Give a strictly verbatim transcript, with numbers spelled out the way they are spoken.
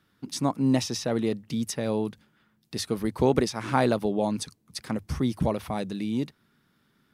It's not necessarily a detailed discovery call, but it's a high level one to, to kind of pre-qualify the lead.